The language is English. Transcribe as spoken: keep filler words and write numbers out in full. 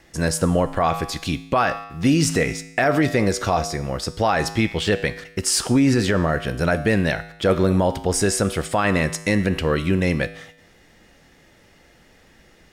business, the more profits you keep. But these days, everything is costing more. Supplies, people, shipping. It squeezes your margins. And I've been there, juggling multiple systems for finance, inventory, you name it.